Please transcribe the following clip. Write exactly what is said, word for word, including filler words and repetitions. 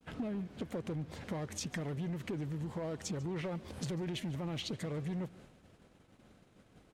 No i to potem po akcji karabinów, kiedy wybuchła akcja Burza, zdobyliśmy dwanaście karabinów.